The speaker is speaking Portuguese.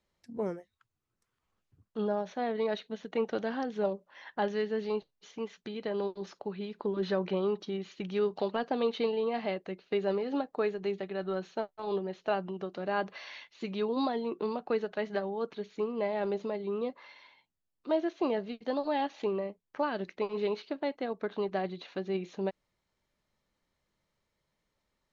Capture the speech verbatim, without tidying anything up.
Muito bom, né? Nossa, Evelyn, acho que você tem toda a razão. Às vezes a gente se inspira nos currículos de alguém que seguiu completamente em linha reta, que fez a mesma coisa desde a graduação, no mestrado, no doutorado, seguiu uma, lin- uma coisa atrás da outra, assim, né? A mesma linha. Mas assim, a vida não é assim, né? Claro que tem gente que vai ter a oportunidade de fazer isso,